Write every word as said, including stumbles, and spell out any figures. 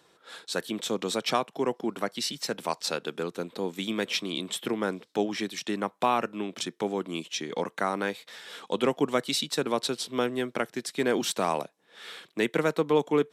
Zatímco do začátku roku dva tisíce dvacet byl tento výjimečný instrument použit vždy na pár dnů při povodních či orkánech, od roku dva tisíce dvacet jsme v něm prakticky neustále. Nejprve to bylo kvůli